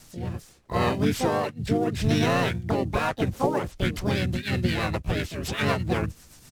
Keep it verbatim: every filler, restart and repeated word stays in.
Yeah. Uh, we saw Georges Niang go back and forth between the Indiana Pacers and their